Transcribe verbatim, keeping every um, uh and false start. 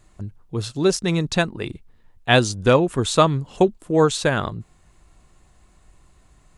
was listening intently, as though for some hoped-for sound.